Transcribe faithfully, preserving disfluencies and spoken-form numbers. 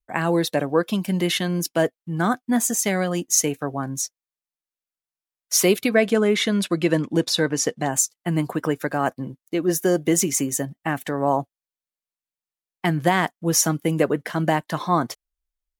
hours, better working conditions, but not necessarily safer ones. Safety regulations were given lip service at best and then quickly forgotten. It was the busy season, after all. And that was something that would come back to haunt